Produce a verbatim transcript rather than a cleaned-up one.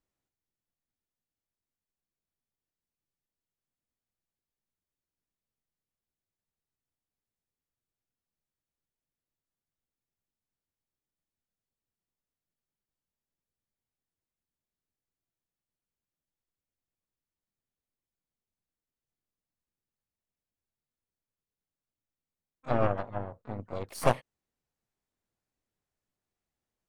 اه اه فهمت عليك. صح.